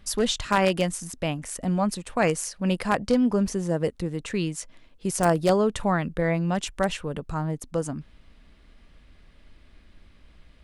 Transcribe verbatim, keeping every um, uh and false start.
swished high against its banks, and once or twice, when he caught dim glimpses of it through the trees, he saw a yellow torrent bearing much brushwood upon its bosom.